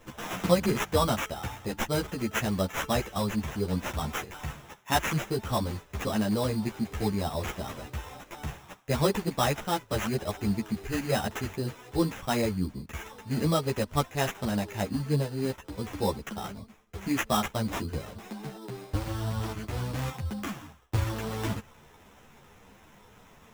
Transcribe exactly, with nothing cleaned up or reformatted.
Heute ist Donnerstag, der zwölfte Dezember zweitausendvierundzwanzig. Herzlich willkommen zu einer neuen Wikipedia-Ausgabe. Der heutige Beitrag basiert auf dem Wikipedia-Artikel Bund freier Jugend. Wie immer wird der Podcast von einer K I generiert und vorgetragen. Viel Spaß beim Zuhören.